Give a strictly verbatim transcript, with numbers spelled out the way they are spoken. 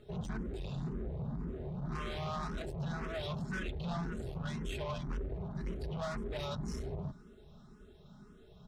Turkey. Uh, after uh, thirty kilometers range showing, I need to drive that.